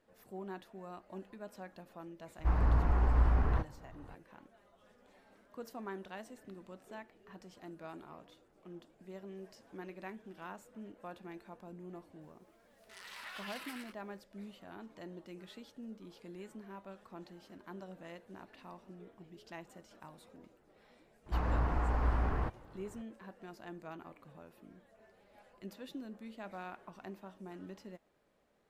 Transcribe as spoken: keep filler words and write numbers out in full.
froher Natur und überzeugt davon, dass ein gutes Buch alles verändern kann. Kurz vor meinem dreißigsten Geburtstag hatte ich einen Burnout und während meine Gedanken rasten, wollte mein Körper nur noch Ruhe. Geholfen haben mir damals Bücher, denn mit den Geschichten, die ich gelesen habe, konnte ich in andere Welten abtauchen und mich gleichzeitig ausruhen. Ich würde lesen. Lesen hat mir aus einem Burnout geholfen. Inzwischen sind Bücher aber auch einfach mein Mitte der